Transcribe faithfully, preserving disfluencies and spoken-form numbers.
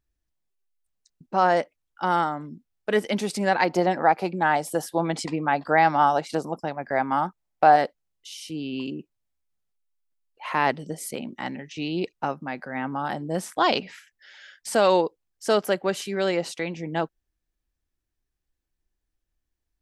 But, um, but it's interesting that I didn't recognize this woman to be my grandma. Like, she doesn't look like my grandma, but she had the same energy of my grandma in this life. So, so it's like, was she really a stranger? No.